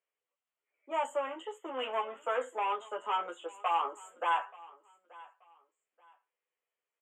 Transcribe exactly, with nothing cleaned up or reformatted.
Yeah, so interestingly, when we first launched Autonomous Response, that